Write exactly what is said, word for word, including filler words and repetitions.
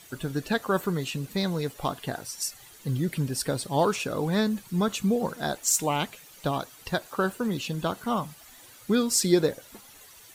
to the Tech Reformation family of podcasts, and you can discuss our show and much more at slack dot tech reformation dot com. We'll see you there.